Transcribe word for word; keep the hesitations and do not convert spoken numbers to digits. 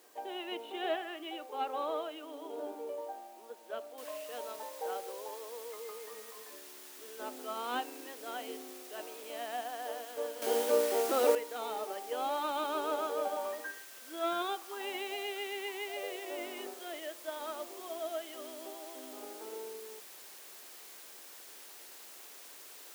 вечернею порою в запущенном саду на каменной скамье рыдала я, забытая тобою.